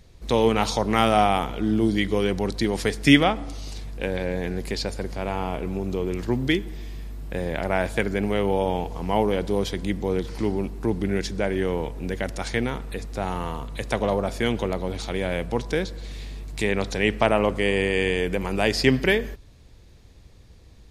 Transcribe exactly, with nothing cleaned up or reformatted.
Toda una jornada lúdico-deportivo-festiva eh, en la que se acercará el mundo del rugby. Eh, agradecer de nuevo a Mauro y a todo su equipo del Club Rugby Universitario de Cartagena esta, esta colaboración con la Concejalía de Deportes, que nos tenéis para lo que demandáis siempre.